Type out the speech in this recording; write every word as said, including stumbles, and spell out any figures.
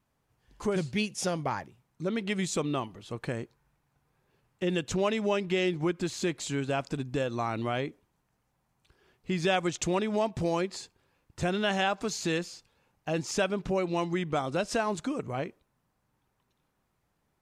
Chris, to beat somebody. Let me give you some numbers, okay? In the twenty-one games with the Sixers after the deadline, right? He's averaged twenty-one points, ten and a half assists, and seven point one rebounds. That sounds good, right?